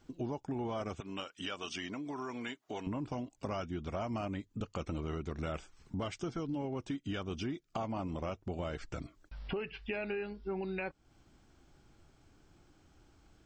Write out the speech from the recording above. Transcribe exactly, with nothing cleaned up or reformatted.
Uzaklığı barasında yazıcının gurrunni, ondan son radyo dramani dikkatinizi ödürler. Başta söz novati yazıcı Aman Murat Bugayev'den. Toy tutyanın önüne